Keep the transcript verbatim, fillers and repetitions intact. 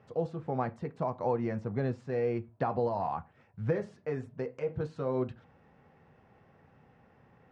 Also for my TikTok audience, I'm going to say double R. This is the episode